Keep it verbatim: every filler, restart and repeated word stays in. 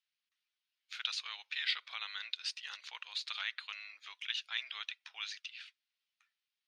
Für das Europäische Parlament ist die Antwort aus drei Gründen wirklich eindeutig positiv.